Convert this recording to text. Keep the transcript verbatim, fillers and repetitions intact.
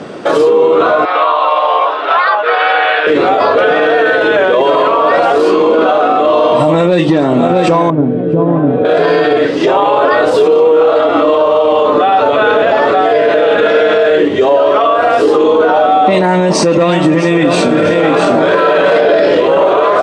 همه بگن جانم جانم یا رسول الله. این همه صدا اینجوری نمیشه.